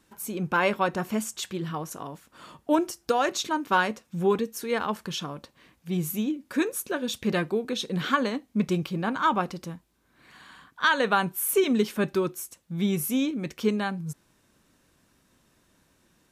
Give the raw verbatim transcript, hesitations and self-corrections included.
sie im Bayreuther Festspielhaus auf. Und deutschlandweit wurde zu ihr aufgeschaut, wie sie künstlerisch-pädagogisch in Halle mit den Kindern arbeitete. Alle waren ziemlich verdutzt, wie sie mit Kindern